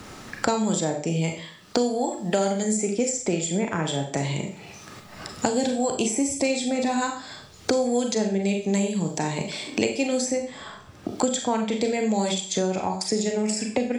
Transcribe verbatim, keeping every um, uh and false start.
कम हो जाती है तो वो डॉर्मेंसी के स्टेज में आ जाता है। अगर वो इसी स्टेज में रहा तो वो जर्मिनेट नहीं होता है, लेकिन उसे कुछ क्वांटिटी में मॉइस्चर, ऑक्सीजन और सुटेबल